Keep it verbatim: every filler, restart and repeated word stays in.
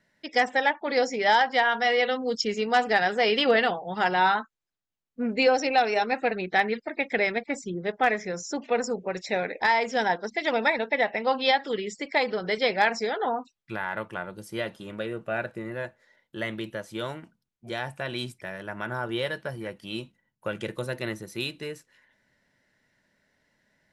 Picaste la curiosidad, ya me dieron muchísimas ganas de ir y bueno, ojalá Dios y la vida me permitan ir porque créeme que sí, me pareció súper, súper chévere. Adicional, pues que yo me imagino que ya tengo guía turística y dónde llegar, ¿sí o no? Claro, claro que sí. Aquí en Valledupar tiene la, la invitación ya está lista, las manos abiertas y aquí cualquier cosa que necesites.